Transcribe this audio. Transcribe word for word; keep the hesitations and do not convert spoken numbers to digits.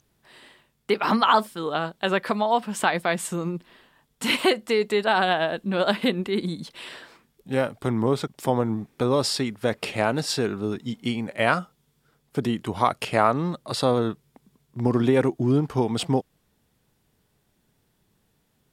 Det var meget federe. Altså, kom over på sci-fi-siden. Det er det, det, der er noget at hente i. Ja, på en måde så får man bedre set, hvad kerneselvet i en er. Fordi du har kernen, og så modulerer du udenpå med små